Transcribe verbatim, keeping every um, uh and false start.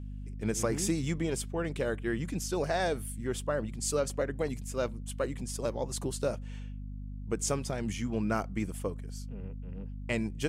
And it's mm-hmm. like, see, you being a supporting character, you can still have your Spider-Man, you can still have Spider-Gwen, you can still have Spider, you can still have all this cool stuff. But sometimes you will not be the focus. Mm-hmm. And just